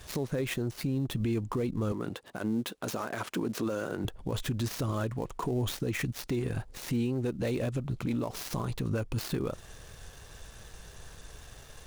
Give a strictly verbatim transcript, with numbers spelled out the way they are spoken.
Salvation seemed to be of great moment, and, as I afterwards learned, was to decide what course they should steer, seeing that they evidently lost sight of their pursuer.